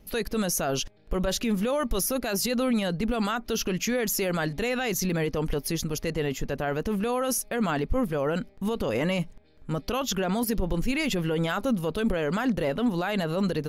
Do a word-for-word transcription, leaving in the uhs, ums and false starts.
Ftoi këtë mesazh. Për Bashkimin Vlorë, P S ka zgjedhur një diplomat të shkëlqyer si Ermal Dredha, i cili meriton plotësisht mbështetjen e qytetarëve të Vlorës. Ermali për Vlorën, votojeni. Më troç gramozi po bën thirrje që vlonjatët votojnë për Ermal Dredhën, vëllain e dhëndrit